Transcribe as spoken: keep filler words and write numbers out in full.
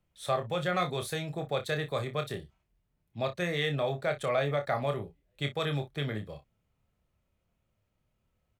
ସର୍ବଜାଣ ଗୋସେଇଁଙ୍କୁ ପଚାରି କହିବ ଯେ, ମତେ ଏ ନଉକା ଚଳାଇବା କାମରୁ କିପରି ମୁକ୍ତି ମିଳିବ ।